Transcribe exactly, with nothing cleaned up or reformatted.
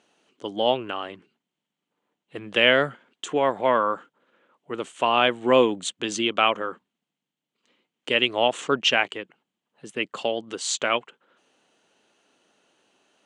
the Long Nine, and there, to our horror, were the five rogues busy about her, getting off her jacket, as they called the stout,